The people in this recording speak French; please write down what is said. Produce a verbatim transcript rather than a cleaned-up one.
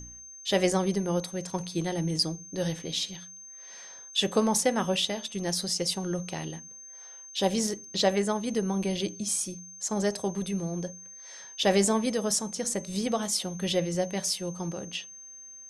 J'avais envie de me retrouver tranquille à la maison, de réfléchir. Je commençais ma recherche d'une association locale. J'avais, j'avais envie de m'engager ici, sans être au bout du monde. J'avais envie de ressentir cette vibration que j'avais aperçue au Cambodge.